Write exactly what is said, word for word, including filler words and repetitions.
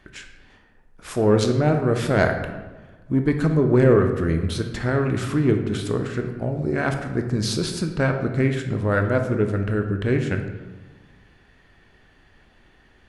For as a matter of fact, we become aware of dreams entirely free of distortion only after the consistent application of our method of interpretation.